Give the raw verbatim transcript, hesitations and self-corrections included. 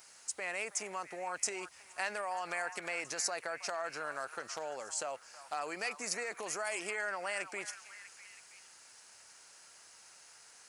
Span eighteen month warranty, and they're all American made, just like our charger and our controller. So uh, we make these vehicles right here in Atlantic Beach,